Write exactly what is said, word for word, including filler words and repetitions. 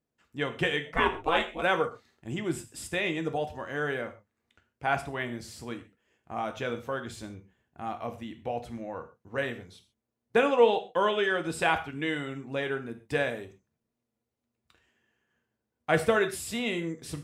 you know, get, get bite, whatever. And he was staying in the Baltimore area, passed away in his sleep. Uh, Jaylon Ferguson uh, of the Baltimore Ravens. Then a little earlier this afternoon, later in the day, I started seeing some